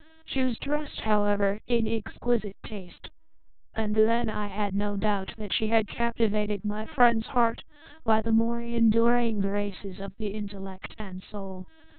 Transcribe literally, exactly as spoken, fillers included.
She was dressed, however, in exquisite taste, and then I had no doubt that she had captivated my friend's heart by the more enduring graces of the intellect and soul,